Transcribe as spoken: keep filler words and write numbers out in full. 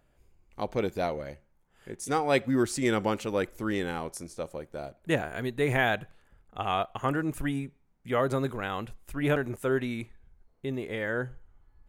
I'll put it that way. It's not like we were seeing a bunch of like three and outs and stuff like that. Yeah, I mean, they had uh, one hundred three yards on the ground, three hundred thirty in the air,